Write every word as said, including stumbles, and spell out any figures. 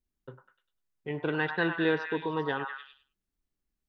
international players को तो मैं जानता